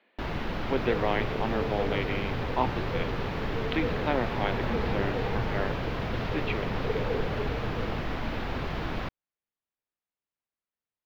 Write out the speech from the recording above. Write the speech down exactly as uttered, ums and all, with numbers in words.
Would the Right Honourable Lady opposite please clarify the concerns of her constituency?